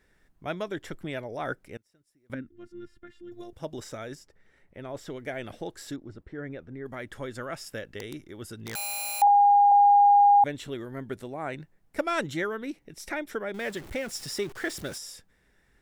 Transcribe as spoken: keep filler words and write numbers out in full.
My mother took me on a lark, and since the event wasn't especially well publicized, and also a guy in a Hulk suit was appearing at the nearby Toys R Us that day, it was a near... Eventually remembered the line, "Come on, Jeremy, it's time for my magic pants to save Christmas."